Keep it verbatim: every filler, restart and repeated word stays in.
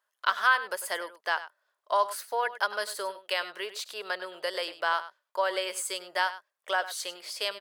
ꯑꯍꯥꯟꯕ ꯁꯔꯨꯛꯇ ꯑꯣꯛꯁꯐꯣꯔꯗ ꯑꯃꯁꯨꯡ ꯀꯦꯝꯕ꯭ꯔꯤꯖꯀꯤ ꯃꯅꯨꯡꯗ ꯂꯩꯕ ꯀꯣꯂꯦꯖꯁꯤꯡꯗ ꯀ꯭ꯂꯕꯁꯤꯡ ꯁꯦꯝ